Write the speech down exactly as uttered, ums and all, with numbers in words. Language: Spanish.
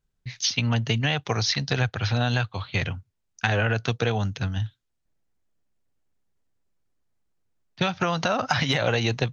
cincuenta y nueve por ciento de las personas la escogieron. A ver, ahora tú pregúntame. ¿Tú me has preguntado? Ah, ya, ahora yo te,